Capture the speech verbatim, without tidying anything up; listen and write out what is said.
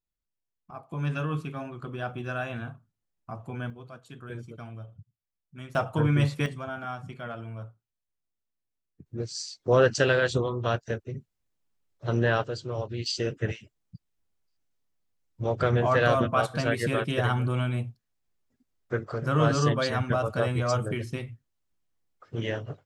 आपको मैं ज़रूर सिखाऊंगा, कभी आप इधर आए ना, आपको मैं बहुत अच्छी ड्राइंग बिल्कुल। सिखाऊंगा। मीन्स आपको भी मैं बिल्कुल। स्केच बनाना सिखा डालूंगा। बस, बहुत अच्छा लगा शुभम बात करके। हमने आपस में हॉबीज शेयर करी। मौका मिलते और तो रहा अपन और पास वापस टाइम भी आगे शेयर बात किया हम करेंगे। दोनों ने। बिल्कुल, ज़रूर पास ज़रूर टाइम भाई, शेयर हम पे बात बहुत करेंगे काफी अच्छा और फिर लगा। से। या